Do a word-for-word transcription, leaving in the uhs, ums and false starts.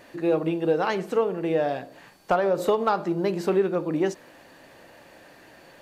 அப்படிங்கிறது தான் இஸ்ரோவினுடைய தலைவர் சோம்நாத் இன்னைக்கு சொல்லியிருக்கக்கூடிய